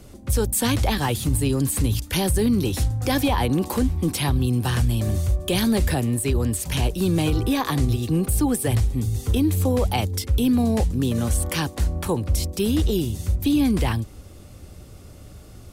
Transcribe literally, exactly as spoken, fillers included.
Zurzeit erreichen Sie uns nicht persönlich, da wir einen Kundentermin wahrnehmen. Gerne können Sie uns per E-Mail Ihr Anliegen zusenden. info at immo Bindestrich cap punkt de. Vielen Dank.